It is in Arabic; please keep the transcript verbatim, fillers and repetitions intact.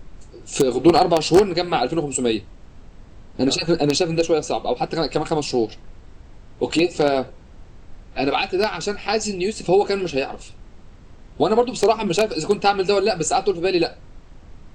في غضون اربع شهور نجمع ألفين وخمسمية. انا شايف انا شايف ان ده شويه صعب، او حتى كمان خمس شهور. اوكي، ف انا بعت ده عشان حاسس ان يوسف هو كان مش هيعرف، وانا برضو بصراحه مش عارف اذا كنت هعمل ده ولا لا، بس قعدت اقول في بالي لا